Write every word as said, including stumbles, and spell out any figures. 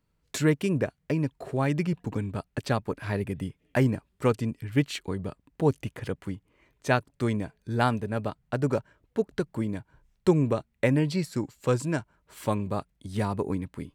ꯇ꯭ꯔꯦꯀꯤꯡꯗ ꯑꯩꯅ ꯈ꯭ꯋꯥꯏꯗꯒꯤ ꯄꯨꯒꯟꯕ ꯑꯆꯥꯄꯣꯠ ꯍꯥꯏꯔꯒꯗꯤ ꯑꯩꯅ ꯄ꯭ꯔꯣꯇꯤꯟ ꯔꯤꯆ ꯑꯣꯏꯕ ꯄꯣꯠꯇꯤ ꯈꯔ ꯄꯨꯏ꯫ ꯆꯥꯛ ꯇꯣꯏꯅ ꯂꯥꯝꯗꯅꯕ ꯑꯗꯨꯒ ꯄꯨꯛꯇ ꯀꯨꯏꯅ ꯇꯨꯡꯕ ꯑꯦꯅꯔꯖꯤꯁꯨ ꯐꯖꯅ ꯐꯪꯕ ꯌꯥꯕ ꯑꯣꯏꯅ ꯄꯨꯏ꯫